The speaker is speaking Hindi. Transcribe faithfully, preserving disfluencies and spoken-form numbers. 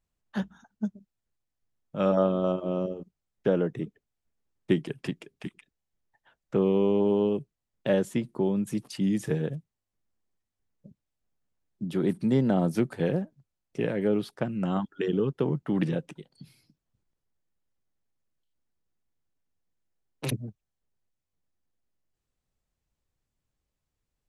अ, चलो ठीक है, ठीक है, ठीक है, ठीक है। तो ऐसी कौन सी चीज है जो इतनी नाजुक है कि अगर उसका नाम ले लो तो वो टूट जाती है?